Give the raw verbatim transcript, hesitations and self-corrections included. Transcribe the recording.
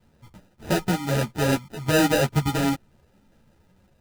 That, that, that, that, that,